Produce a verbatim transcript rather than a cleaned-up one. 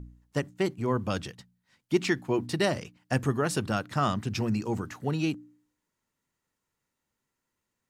that fit your budget. Get your quote today at Progressive dot com to join the over twenty-eight